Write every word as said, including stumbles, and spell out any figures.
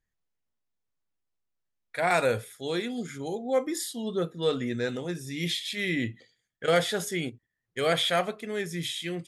Cara, foi um jogo absurdo aquilo ali, né? Não existe. Eu acho assim, eu achava que não existiam